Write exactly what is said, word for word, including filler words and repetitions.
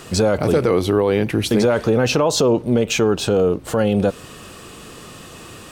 Exactly. I thought that was really interesting. Exactly. And I should also make sure to frame that